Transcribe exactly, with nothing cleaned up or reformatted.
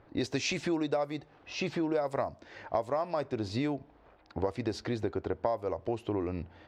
Este și fiul lui David și fiul lui Avram. Avram mai târziu va fi descris de către Pavel, apostolul, în